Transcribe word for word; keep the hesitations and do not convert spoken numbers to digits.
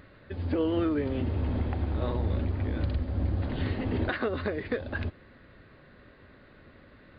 It's totally leaning. Oh my god. Oh my god.